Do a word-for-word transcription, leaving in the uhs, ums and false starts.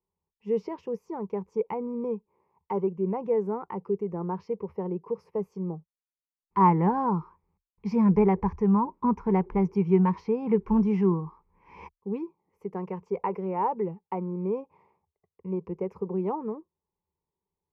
Je cherche aussi un quartier animé, avec des magasins à côté d'un marché pour faire les courses facilement. Alors, j'ai un bel appartement entre la place du Vieux Marché et le Pont du Jour. Oui, c'est un quartier agréable, animé, mais peut-être bruyant, non ?